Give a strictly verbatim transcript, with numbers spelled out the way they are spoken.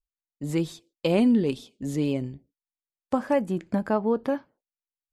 Sich ähnlich sehen. Походить на кого-то.